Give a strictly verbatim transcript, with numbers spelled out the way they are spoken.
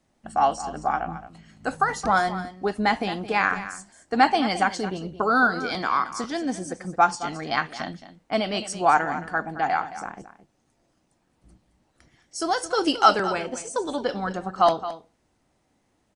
It falls to the bottom. The first one with methane gas, the methane is actually being burned in oxygen. This is a combustion reaction, and it makes water and carbon dioxide. So let's go the other way. This is a little bit more difficult.